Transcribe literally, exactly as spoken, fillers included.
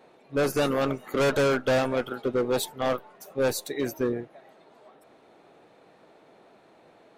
Less than one crater diameter to the west-northwest is the